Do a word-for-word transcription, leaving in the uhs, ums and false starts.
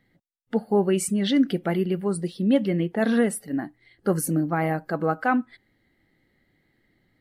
Пуховые снежинки парили в воздухе медленно и торжественно, то взмывая к облакам,